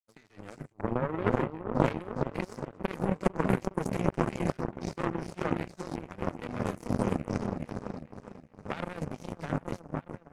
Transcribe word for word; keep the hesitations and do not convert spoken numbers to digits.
Soluciones.